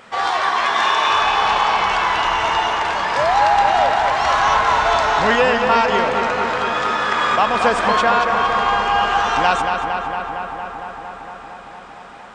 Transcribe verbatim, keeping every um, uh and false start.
Muy bien, Mario. Vamos a escuchar las... las, las, las